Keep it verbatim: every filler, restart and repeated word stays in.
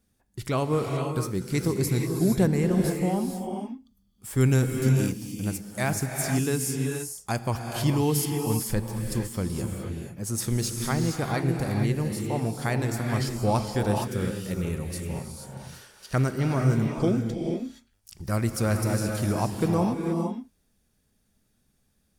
Ich glaube, deswegen, Keto ist eine gute Ernährungsform für eine Diät. Wenn das erste Ziel ist, einfach Kilos und Fett zu verlieren. Es ist für mich keine geeignete Ernährungsform und keine, ich sag mal, sportgerechte Ernährungsform. Ich kam dann irgendwann an einen Punkt, da hatte ich zuerst dreißig Kilo abgenommen